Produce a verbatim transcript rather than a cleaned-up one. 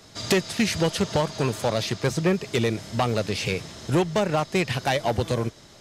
তেত্রিশ বছর পর কোন ফরাসি প্রেসিডেন্ট এলেন বাংলাদেশে। রোববার রাতে ঢাকায় অবতরণ